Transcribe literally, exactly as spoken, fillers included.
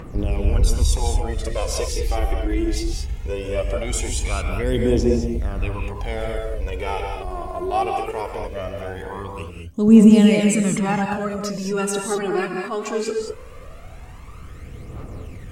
Now, once the stove reached about sixty-five degrees, the uh, producers got very busy. Uh, they were prepared, and they got uh, a lot of the crop in the ground very early. Louisiana is in a drought according to the U S Department of Agriculture's